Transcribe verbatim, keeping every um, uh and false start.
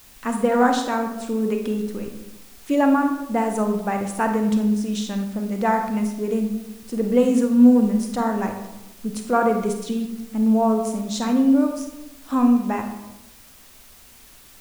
as they rushed out through the gateway. Philammon, dazzled by the sudden transition from the darkness within to the blaze of moon and starlight, which flooded the street and walls in shining roofs, hung back.